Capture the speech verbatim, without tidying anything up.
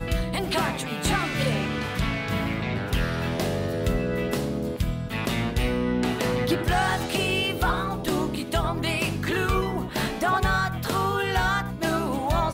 and country jumping. Qui pleuve, qui vente ou qui tombe des clous dans notre